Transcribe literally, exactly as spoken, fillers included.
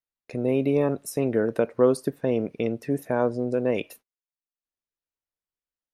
Canadian singer that rose to fame in two thousand eight.